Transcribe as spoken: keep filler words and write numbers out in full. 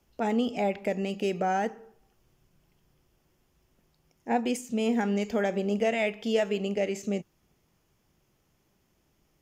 पानी ऐड करने के बाद अब इसमें हमने थोड़ा विनेगर ऐड किया। विनेगर इसमें